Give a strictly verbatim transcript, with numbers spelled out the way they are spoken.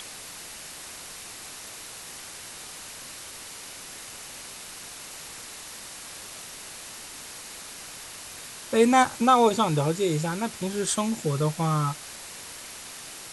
哎，那那我想了解一下，那平时生活的话，